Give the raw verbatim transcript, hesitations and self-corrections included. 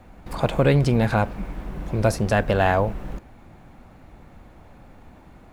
ขอโทษด้วยจริงๆนะครับผมตัดสินใจไปแล้ว